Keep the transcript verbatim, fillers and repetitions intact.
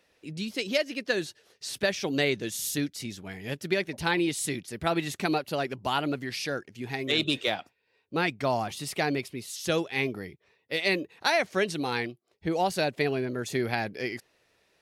Do you think he had to get those special made, those suits he's wearing? They have to be like the tiniest suits. They probably just come up to like the bottom of your shirt if you hang them. Baby Gap. My gosh, this guy makes me so angry. And I have friends of mine who also had family members who had